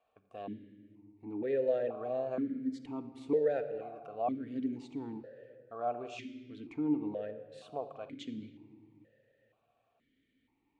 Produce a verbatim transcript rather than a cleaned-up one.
But then, when the whale line ran its tub so rapidly that the loggerhead in the stern, around which was a turn of the line, smoked like a chimney.